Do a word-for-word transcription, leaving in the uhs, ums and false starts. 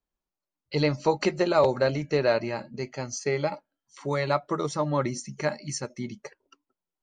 El enfoque de la obra literaria de Cancela fue la prosa humorística y satírica.